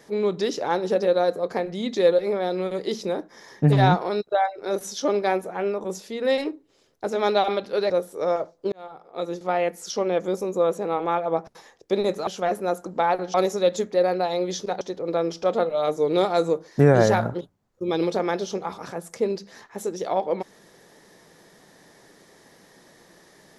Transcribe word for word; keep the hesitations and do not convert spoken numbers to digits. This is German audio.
nur dich an. Ich hatte ja da jetzt auch keinen D J oder irgendwer, nur ich, ne? Ja, Mhm. und dann ist schon ein ganz anderes Feeling. Also wenn man damit, äh, das, äh, ja, also ich war jetzt schon nervös und so, ist ja normal, aber ich bin jetzt auch schweißnass gebadet, auch nicht so der Typ, der dann da irgendwie schna- steht und dann stottert oder so, ne? Also Ja, ich habe ja. mich, meine Mutter meinte schon, ach, ach, als Kind hast du dich auch immer